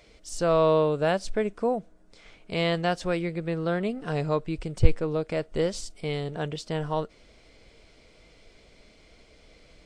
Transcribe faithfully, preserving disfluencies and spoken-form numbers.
So that's pretty cool. And that's what you're going to be learning. I hope you can take a look at this and understand how